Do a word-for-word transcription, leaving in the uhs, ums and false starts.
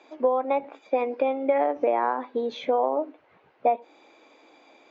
He was born at Santander, where he showed that